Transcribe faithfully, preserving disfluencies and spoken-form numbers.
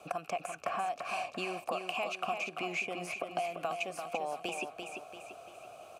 income tax cut. You've got cash contributions and vouchers for basic, basic, basic.